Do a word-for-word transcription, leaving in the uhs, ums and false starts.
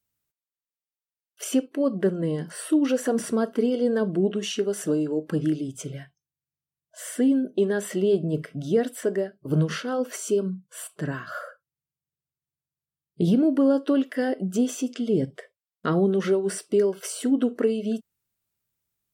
Все подданные с ужасом смотрели на будущего своего повелителя. Сын и наследник герцога внушал всем страх. Ему было только десять лет, а он уже успел всюду проявить